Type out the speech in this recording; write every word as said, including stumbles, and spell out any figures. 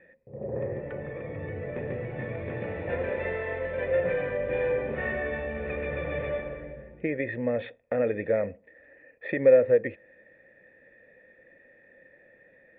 Οι ειδήσεις μας αναλυτικά. Σήμερα θα επιχειρήσουμε